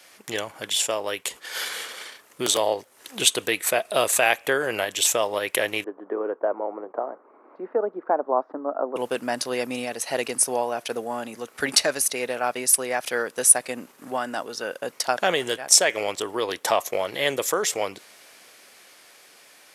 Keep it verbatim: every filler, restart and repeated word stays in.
you know, I just felt like it was all just a big fa- uh, factor, and I just felt like I needed to do it at that moment in time. Do you feel like you've kind of lost him a little bit mentally? I mean, he had his head against the wall after the one. He looked pretty devastated, obviously, after the second one. That was a, a tough... I mean, the shot. Second one's a really tough one. And the first one,